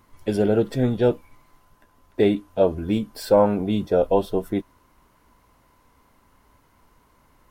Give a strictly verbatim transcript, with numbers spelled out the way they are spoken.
It's a little change-up date of lead song Leisure also featured.